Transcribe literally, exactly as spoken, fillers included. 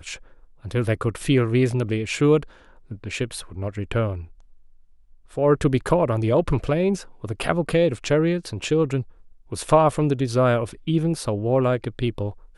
until they could feel reasonably assured that the ships would not return. For to be caught on the open plains with a cavalcade of chariots and children was far from the desire of even so warlike a people